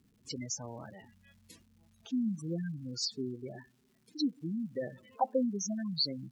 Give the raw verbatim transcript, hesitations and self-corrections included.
nessa hora. quinze anos, filha, de vida, aprendizagem,